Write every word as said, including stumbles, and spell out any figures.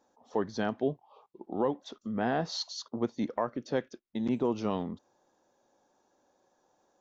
for example, wrote Masks with the architect Inigo Jones.